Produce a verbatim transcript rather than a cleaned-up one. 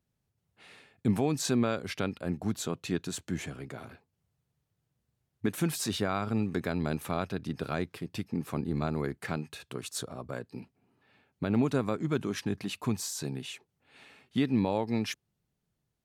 Im Wohnzimmer stand ein gut sortiertes Bücherregal. Mit fünfzig Jahren begann mein Vater, die drei Kritiken von Immanuel Kant durchzuarbeiten. Meine Mutter war überdurchschnittlich kunstsinnig. Jeden Morgen